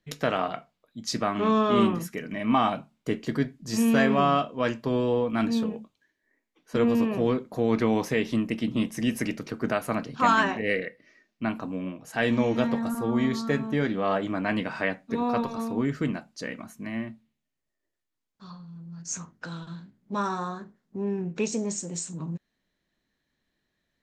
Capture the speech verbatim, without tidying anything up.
できたら一番いいんですけどね。まあ結局実際は割となんでしょう、それこそ工、工業製品的に次々と曲出さなきゃいけないんで、はい、なんかもう才能がとかそういう視点っていうよりは今何が流行ってるかとかそういう風になっちゃいますね。ああ、そっか。まあ、うん、ビジネスですもんね。